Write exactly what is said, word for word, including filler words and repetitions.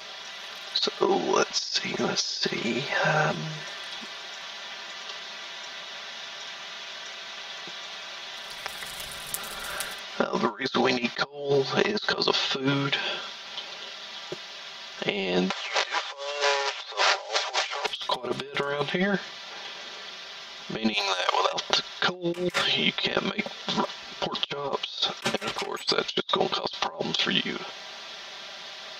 So let's see, let's see. Um, uh, the reason we need coal is because of food. And you do find some offshore shops quite a bit around here. Meaning that without the coal, you can't make pork chops. And of course, that's just going to cause problems for you.